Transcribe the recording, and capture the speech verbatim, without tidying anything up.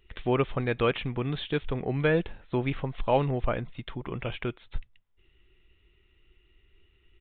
wurde von der Deutschen Bundesstiftung Umwelt sowie vom Fraunhofer Institut unterstützt.